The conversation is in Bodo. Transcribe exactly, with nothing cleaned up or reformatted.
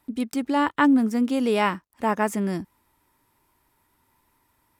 बिब्दिब्ला आं नोंजों गेलेया, रागा जोङो।